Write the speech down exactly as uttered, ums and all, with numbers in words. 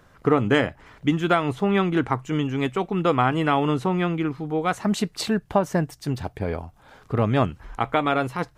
그런데 민주당 송영길, 박주민 중에 조금 더 많이 나오는 송영길 후보가 삼십칠 퍼센트쯤 잡혀요. 그러면 아까 말한